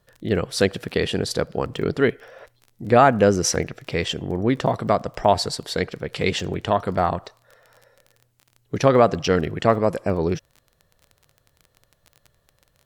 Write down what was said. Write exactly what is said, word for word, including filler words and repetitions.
you know, sanctification is step one, two, and three. God does the sanctification. When we talk about the process of sanctification, we talk about we talk about the journey. We talk about the evolution.